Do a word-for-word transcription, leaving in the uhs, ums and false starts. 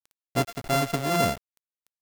What's the purpose of women?